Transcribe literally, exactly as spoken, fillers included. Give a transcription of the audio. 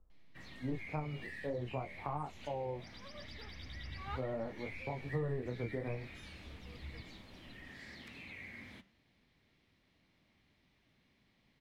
this comes as like part of the responsibility at the beginning.